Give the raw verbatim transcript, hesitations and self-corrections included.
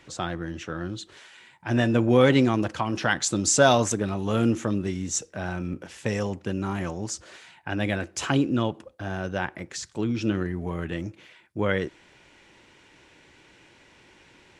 cyber insurance. And then the wording on the contracts themselves are going to learn from these um, failed denials, and they're going to tighten up uh, that exclusionary wording where it